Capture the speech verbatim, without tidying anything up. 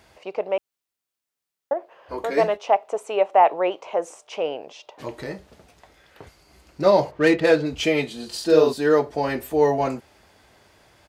If you could make okay. We're going to check to see if that rate has changed. Okay. No, rate hasn't changed. It's still zero point four one.